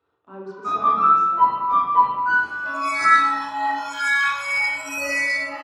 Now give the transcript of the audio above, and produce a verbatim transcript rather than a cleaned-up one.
I was beside myself.